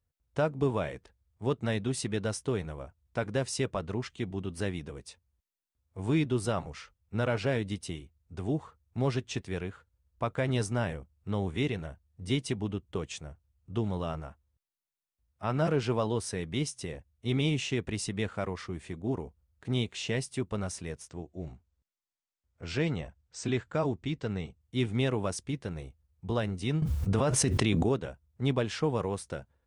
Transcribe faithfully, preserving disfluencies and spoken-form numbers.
Так бывает. Вот найду себе достойного, тогда все подружки будут завидовать. Выйду замуж, нарожаю детей, двух, может четверых, пока не знаю, но уверена, дети будут точно, думала она. Она рыжеволосое бестия, имеющая при себе хорошую фигуру, к ней, к счастью, по наследству ум. Женя, слегка упитанный и в меру воспитанный, блондин, двадцать три года, небольшого роста,